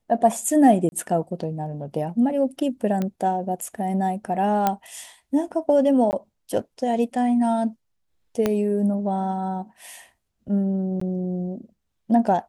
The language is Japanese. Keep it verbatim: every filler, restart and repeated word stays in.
やっぱ室内で使うことになるので、あんまり大きいプランターが使えないから、なんかこう、でも、ちょっとやりたいなっていうのは、うーん、なんか